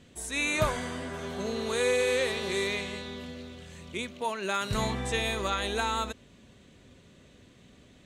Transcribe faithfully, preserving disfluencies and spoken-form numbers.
Y por la noche bailaba.